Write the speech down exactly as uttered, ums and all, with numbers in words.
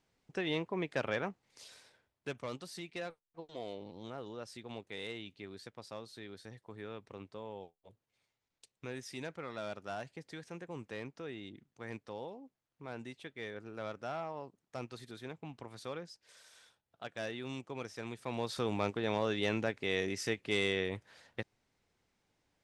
bastante bien con mi carrera. De pronto sí queda como una duda, así como que, hey, ¿qué hubiese pasado si hubieses escogido de pronto medicina? Pero la verdad es que estoy bastante contento y pues en todo me han dicho que la verdad, o- tanto situaciones como profesores, acá hay un comercial muy famoso de un banco llamado Vivienda que dice que